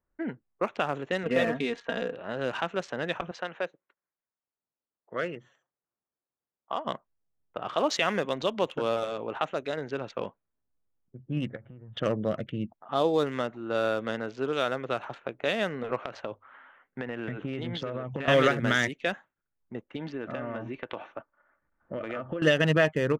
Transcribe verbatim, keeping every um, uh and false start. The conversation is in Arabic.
إمم، رُحت حفلتين ياه! لكايروكي الس آآ، حفلة السنة دي وحفلة السنة اللي فاتت. كويس. آه، فخلاص يا عم يبقى نضبّط و والحفلة الجاية ننزلها سوا. أكيد، أكيد إن شاء الله، أكيد. أول ما ال ما ينزّلوا الإعلان بتاع الحفلة الجاية نروحها سوا، من أكيد إن الteams شاء اللي الله هاكون أول بتعمل واحد معاك. مزيكا من الteams اللي بتعمل آه. مزيكا تحفة، و بجد. كل أغاني بقى كايروكي